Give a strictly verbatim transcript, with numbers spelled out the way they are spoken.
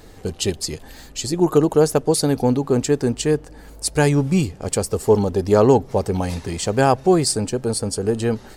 percepție. Și sigur că lucrurile astea pot să ne conducă încet, încet spre a iubi această formă de dialog, poate mai întâi, și abia apoi să începem să înțelegem